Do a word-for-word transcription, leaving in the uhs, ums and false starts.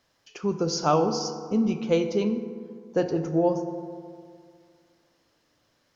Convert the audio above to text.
to the south, indicating that it was